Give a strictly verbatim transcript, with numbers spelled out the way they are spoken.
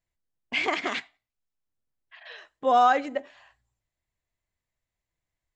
Pode.